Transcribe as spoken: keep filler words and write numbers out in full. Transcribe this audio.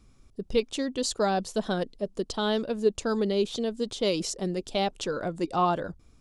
The picture describes the hunt at the time of the termination of the chase and the capture of the otter.